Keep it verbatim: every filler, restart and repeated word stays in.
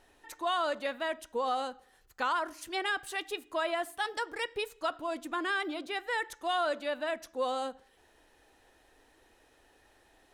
Dzieweczko, dzieweczko, w karczmie naprzeciwko jest tam dobre piwko, pójdź bananie, dzieweczko, dzieweczko.